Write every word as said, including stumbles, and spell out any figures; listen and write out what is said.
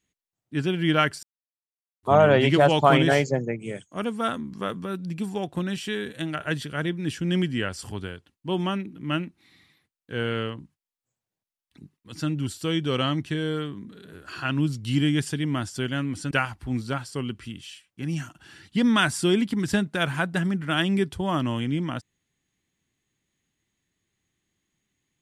یه ذره ریلکس. آره یکی از پایینای زندگیه. آره و, و, و دیگه واکنش عجیب غریب نشون نمیدی از خودت. با من من مثلا دوستایی دارم که هنوز گیره یه سری مسائلن مثلا ده پونزده سال پیش، یعنی یه مسائلی که مثلا در حد همین رنگ تو انا، یعنی مس...